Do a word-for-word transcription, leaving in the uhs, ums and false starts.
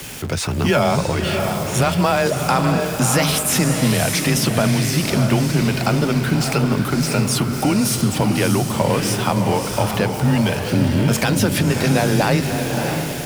verbessern, ne? Ja. Bei euch. Sag mal, am sechzehnten März stehst du bei Musik im Dunkeln mit anderen Künstlerinnen und Künstlern zugunsten vom Dialoghaus Hamburg auf der Bühne. Mhm. Das Ganze findet in der Live